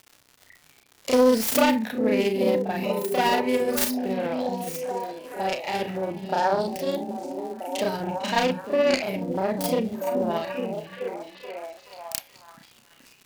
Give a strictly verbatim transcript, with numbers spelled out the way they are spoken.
It was decorated by fabulous murals by Edward Bellden, John Piper, and Martin Freund.